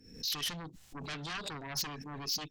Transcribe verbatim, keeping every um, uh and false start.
station उतर जाओ तो वहाँ से रिसीव